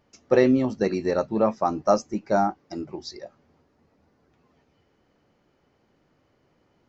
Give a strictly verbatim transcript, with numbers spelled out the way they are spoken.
Premios de Literatura Fantástica en Rusia.